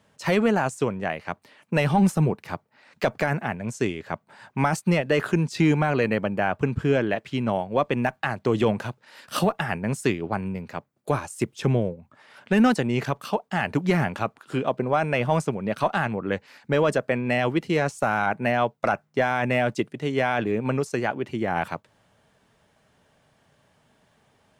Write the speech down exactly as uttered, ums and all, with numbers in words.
ใช้เวลาส่วนใหญ่ครับในห้องสมุดครับกับการอ่านหนังสือครับมัสเนี่ยได้ขึ้นชื่อมากเลยในบรรดาเพื่อนๆและพี่น้องว่าเป็นนักอ่านตัวยงครับเขาอ่านหนังสือวันนึงครับกว่าสิบชั่วโมงและนอกจากนี้ครับเขาอ่านทุกอย่างครับคือเอาเป็นว่าในห้องสมุดเนี่ยเขาอ่านหมดเลยไม่ว่าจะเป็นแนววิทยาศาสตร์แนวปรัชญาแนวจิตวิทยาหรือมนุษยวิทยาครับ